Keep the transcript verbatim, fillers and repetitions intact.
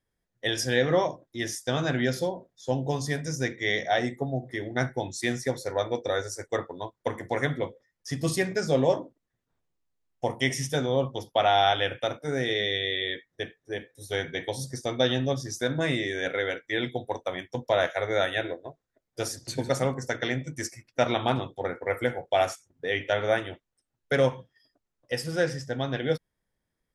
El cerebro y el sistema nervioso son conscientes de que hay como que una conciencia observando a través de ese cuerpo, ¿no? Porque, por ejemplo, si tú sientes dolor, ¿por qué existe el dolor? Pues para alertarte de, de, de, pues, de- de cosas que están dañando al sistema y de revertir el comportamiento para dejar de dañarlo, ¿no? Entonces, si tú Sí, sí, tocas sí. algo que está caliente, tienes que quitar la mano por el reflejo para evitar daño. Pero eso es del sistema nervioso.